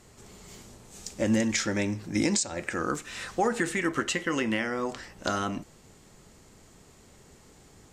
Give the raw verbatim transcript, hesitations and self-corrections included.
and then trimming the inside curve. Or if your feet are particularly narrow, um,